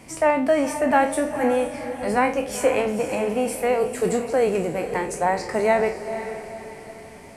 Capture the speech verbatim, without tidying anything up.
Gençlerde işte daha çok hani özellikle kişi evli, evliyse çocukla ilgili beklentiler, kariyer beklentileri